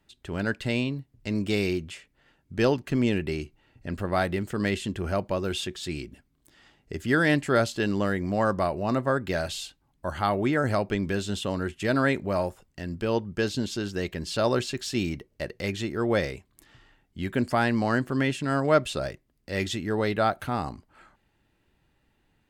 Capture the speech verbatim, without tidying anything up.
to entertain, engage, build community, and provide information to help others succeed. If you're interested in learning more about one of our guests or how we are helping business owners generate wealth and build businesses they can sell or succeed at Exit Your Way, you can find more information on our website, exit your way dot com.